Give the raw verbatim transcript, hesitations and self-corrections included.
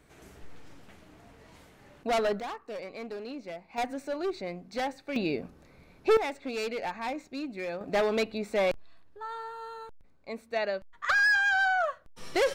Well, a doctor in Indonesia has a solution just for you. He has created a high-speed drill that will make you say, la, instead of, ah! This